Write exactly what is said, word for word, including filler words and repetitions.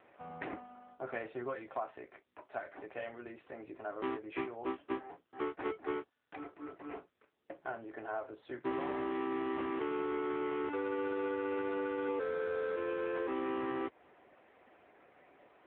Okay, so you've got your classic tactic aim release things. You can have a really short, and you can have a super long.